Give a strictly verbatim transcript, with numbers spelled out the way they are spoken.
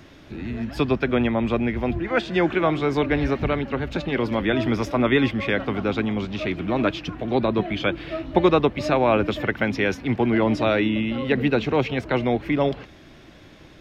I co do tego nie mam żadnych wątpliwości. Nie ukrywam, że z organizatorami trochę wcześniej rozmawialiśmy, zastanawialiśmy się, jak to wydarzenie może dzisiaj wyglądać, czy pogoda dopisze. Pogoda dopisała, ale też frekwencja jest imponująca i jak widać rośnie z każdą chwilą.